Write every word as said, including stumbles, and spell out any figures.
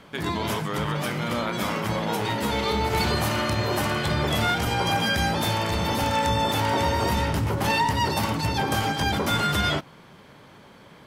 over everything that I know.